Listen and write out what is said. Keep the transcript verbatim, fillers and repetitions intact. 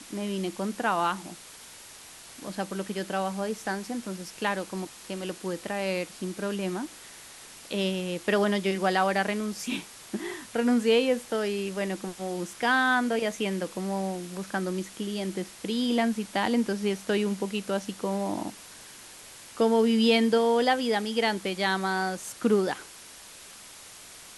me vine con trabajo, o sea, por lo que yo trabajo a distancia, entonces claro, como que me lo pude traer sin problema, eh, pero bueno, yo igual ahora renuncié, renuncié y estoy, bueno, como buscando y haciendo, como buscando mis clientes freelance y tal, entonces estoy un poquito así como, como viviendo la vida migrante ya más cruda.